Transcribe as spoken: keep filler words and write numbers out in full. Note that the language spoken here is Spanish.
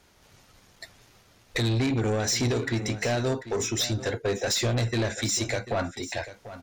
El libro ha sido criticado por sus interpretaciones de la física cuántica.